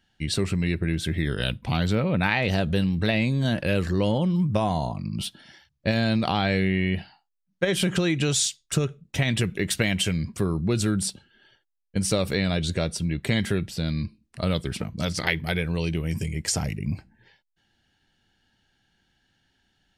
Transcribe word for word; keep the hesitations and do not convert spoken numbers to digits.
the social media producer here at Paizo, and I have been playing as Lone Bonds. And I basically just took cantrip expansion for wizards and stuff, and I just got some new cantrips and another spell. That's I, I didn't really do anything exciting.